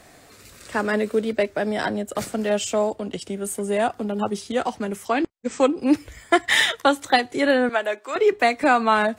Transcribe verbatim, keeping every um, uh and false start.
kam eine Goodie-Bag bei mir an, jetzt auch von der Show, und ich liebe es so sehr. Und dann habe ich hier auch meine Freundin gefunden. Was treibt ihr denn in meiner Goodie-Bag, hör mal?